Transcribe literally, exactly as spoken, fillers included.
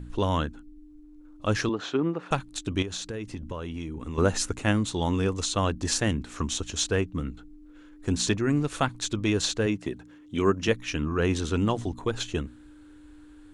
Flide. I shall assume the facts to be as stated by you unless the counsel on the other side dissent from such a statement. Considering the facts to be as stated, your objection raises a novel question.